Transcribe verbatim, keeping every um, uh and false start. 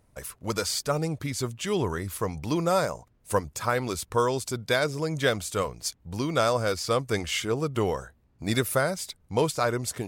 with a stunning piece of jewelry from Blue Nile. From timeless pearls to dazzling gemstones, Blue Nile has something she'll adore. Need it fast? Most items can